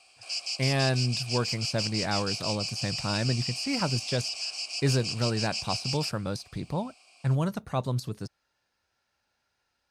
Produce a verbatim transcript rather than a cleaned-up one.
and working seventy hours all at the same time. And you can see how this just isn't really that possible for most people. And one of the problems with this